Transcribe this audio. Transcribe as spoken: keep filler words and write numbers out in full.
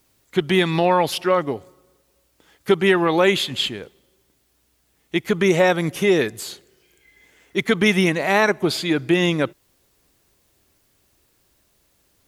Could be a moral struggle. Could be a relationship. It could be having kids. It could be the inadequacy of being a